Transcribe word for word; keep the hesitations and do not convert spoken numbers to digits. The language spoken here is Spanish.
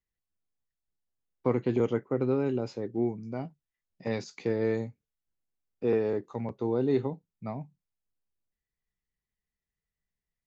Porque yo recuerdo de la segunda, es que eh, como tuvo el hijo, ¿no?